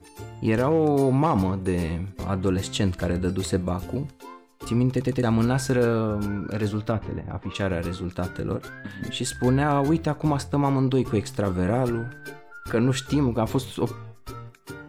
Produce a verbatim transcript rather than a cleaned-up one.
Era o mamă de adolescent care dăduse bacul. Țin minte, te amânaseră rezultatele, afișarea rezultatelor și spunea, uite, acum stăm amândoi cu extraveralul, că nu știm, că a fost o